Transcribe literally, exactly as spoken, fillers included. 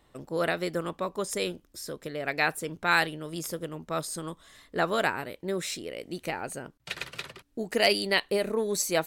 Ancora vedono poco senso che le ragazze imparino, visto che non possono lavorare né uscire di casa. Ucraina e Russia